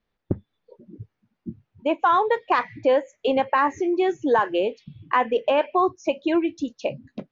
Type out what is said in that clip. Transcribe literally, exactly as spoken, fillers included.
They found a cactus in a passenger's luggage at the airport security check.